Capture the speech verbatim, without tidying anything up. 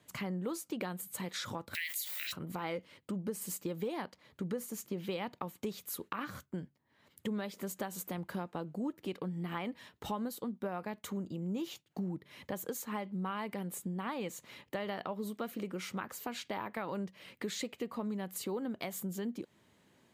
keine Lust, die ganze Zeit Schrott reinzumachen, weil du bist es dir wert. Du bist es dir wert, auf dich zu achten. Du möchtest, dass es deinem Körper gut geht und nein, Pommes und Burger tun ihm nicht gut. Das ist halt mal ganz nice, weil da auch super viele Geschmacksverstärker und geschickte Kombinationen im Essen sind, die